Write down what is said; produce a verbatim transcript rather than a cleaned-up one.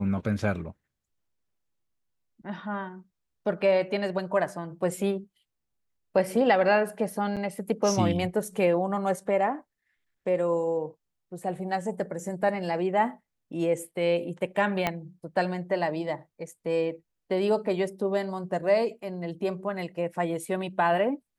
con no pensarlo. Ajá, porque tienes buen corazón, pues sí. Pues sí, la verdad es que son ese tipo de sí. movimientos que uno no espera, pero pues al final se te presentan en la vida y este y te cambian totalmente la vida. Este, te digo que yo estuve en Monterrey en el tiempo en el que falleció mi padre,